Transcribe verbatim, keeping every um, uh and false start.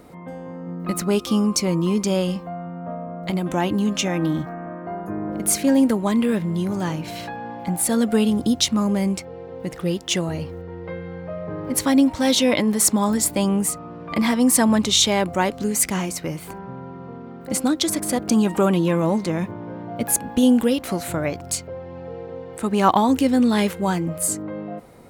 It's waking to a new day and a bright new journey. It's feeling the wonder of new life and celebrating each moment with great joy. It's finding pleasure in the smallest things and having someone to share bright blue skies with. It's not just accepting you've grown a year older, it's being grateful for it. For we are all given life once,